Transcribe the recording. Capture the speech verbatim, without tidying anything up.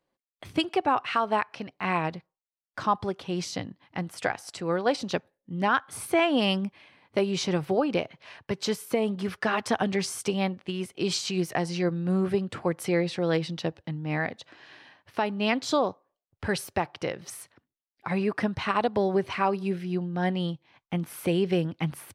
think about how that can add complication and stress to a relationship. Not saying that you should avoid it, but just saying you've got to understand these issues as you're moving towards serious relationship and marriage. Financial perspectives. Are you compatible with how you view money and saving and